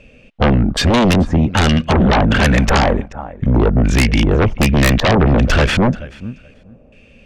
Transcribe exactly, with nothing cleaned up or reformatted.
Und nehmen Sie am Online-Rennen teil. Werden Sie die richtigen Entscheidungen treffen?